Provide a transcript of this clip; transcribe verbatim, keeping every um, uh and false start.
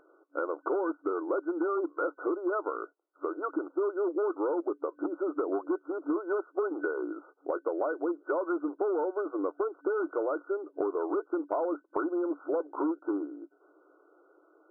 And of course, their legendary best hoodie ever. So you can fill your wardrobe with the pieces that will get you through your spring days. Like the lightweight joggers and pullovers in the French Terry collection, or the rich and polished premium Slub Crew tee.